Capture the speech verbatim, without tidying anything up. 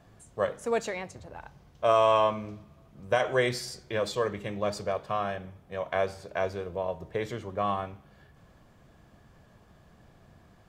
Right. So what's your answer to that? Um, that race, you know, sort of became less about time, you know, as as it evolved. The Pacers were gone.